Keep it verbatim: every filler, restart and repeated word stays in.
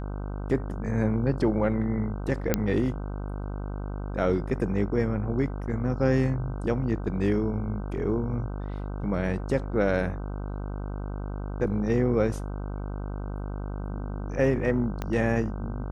Chắc nói chung anh chắc anh nghĩ từ cái tình yêu của em anh không biết nó có giống như tình yêu kiểu, nhưng mà chắc là tình yêu rồi em em và